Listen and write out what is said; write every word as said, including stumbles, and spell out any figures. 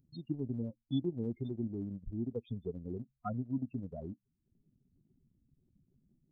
വിഭജിക്കുന്നതിന് ഇരു മേഖലകളിലെയും ഭൂരിപക്ഷം ജനങ്ങളും അനുകൂലിക്കുന്നതായി